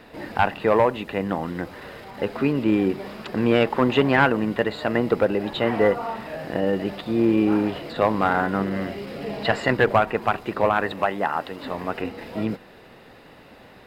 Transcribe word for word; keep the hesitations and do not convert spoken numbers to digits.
archeologiche e non, e quindi mi è congeniale un interessamento per le vicende eh, di chi insomma non c'ha sempre qualche particolare sbagliato, insomma, che gli